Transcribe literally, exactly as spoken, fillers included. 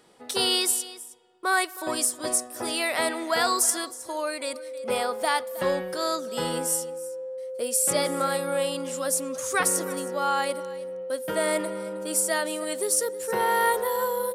Kiss. My voice was clear and well supported. Nailed that vocalise. They said my range was impressively wide, but then they stabbed me with a soprano.